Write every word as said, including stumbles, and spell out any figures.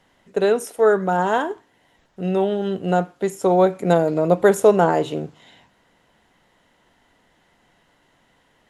transformar num, na pessoa, na, na, no personagem.